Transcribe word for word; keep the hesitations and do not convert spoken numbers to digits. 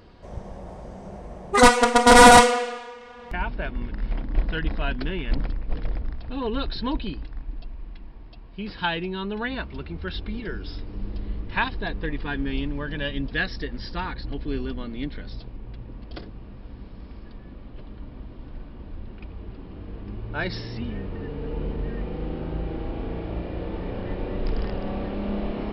Half that thirty-five million. Oh, look, Smokey. He's hiding on the ramp looking for speeders. Half that thirty-five million, we're going to invest it in stocks and hopefully live on the interest. I see.